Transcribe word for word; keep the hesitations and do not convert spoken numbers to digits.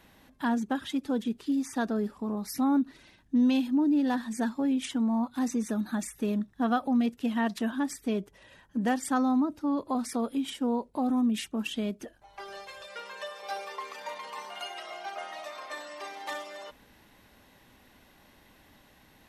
از بخش تاجیکی صدای خراسان مهمون لحظه های شما عزیزان هستیم و امید که هر جا هستید در سلامت و آسایش و آرامش باشید.